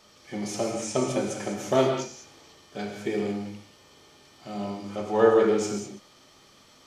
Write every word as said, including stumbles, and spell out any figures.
in some, some sense, confront that feeling um, of wherever this is